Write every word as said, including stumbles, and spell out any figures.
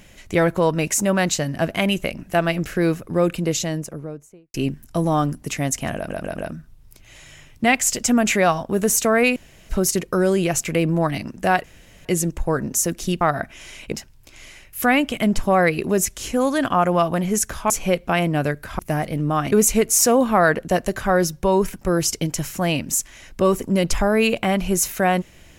The article makes no mention of anything that might improve road conditions or road safety along the Trans-Canada. Next to Montreal with a story posted early yesterday morning that is important, so keep our... Frank Ntwari was killed in Ottawa when his car was hit by another car. That in mind. It was hit so hard that the cars both burst into flames. Both Ntwari and his friend